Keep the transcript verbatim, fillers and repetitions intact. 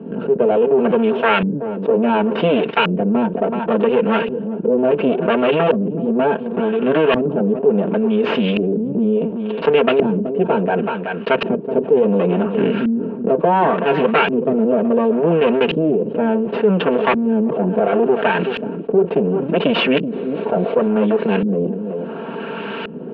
คือแต่ละฤดูมันจะมีความสวยงามที่ต่างกันมากเราจะเห็นว่าใบไม้ผลิใบไม้ร่วงหิมะฤดูร้อนของญี่ปุ่นเนี่ยมันมีสีมีเสน่ห์บางอย่างที่ต่างกันต่างกันชัดชัดเจนอะไรเงี้ยเนาะแล้วก็งานศิลปะในตอนนั้นเนี่ยมันเลยมุ่งเน้นไปที่การชื่นชมความงามของแต่ละฤดูกาลพูดถึงวิถีชีวิตของคนในยุคนั้นเลย